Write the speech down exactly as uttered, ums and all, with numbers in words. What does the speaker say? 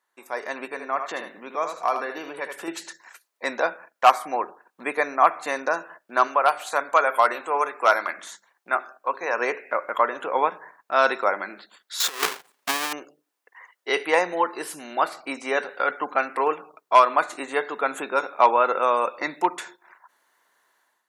and we cannot change because already we had fixed in the task mode. We cannot change the number of sample according to our requirements. Now, okay, rate according to our uh, requirements. So um, A P I mode is much easier uh, to control or much easier to configure our uh, input